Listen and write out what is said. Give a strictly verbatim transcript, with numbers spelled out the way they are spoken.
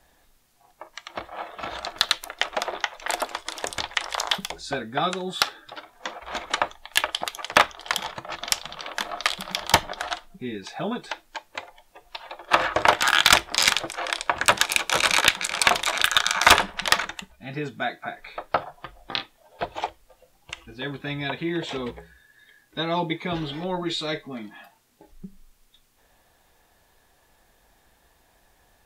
A set of goggles. His helmet. And his backpack. There's everything out of here, so that all becomes more recycling.